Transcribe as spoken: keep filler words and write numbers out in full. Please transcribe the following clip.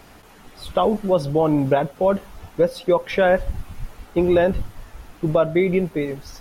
Stout was born in Bradford, West Yorkshire, England, to Barbadian parents.